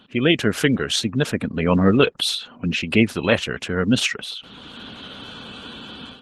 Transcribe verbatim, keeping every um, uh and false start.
She laid her finger significantly on her lips when she gave the letter to her mistress.